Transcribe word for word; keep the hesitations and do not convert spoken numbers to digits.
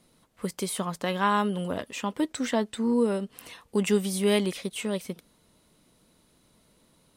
poster sur Instagram. Donc voilà, je suis un peu touche à tout, euh, audiovisuel, écriture, et cetera.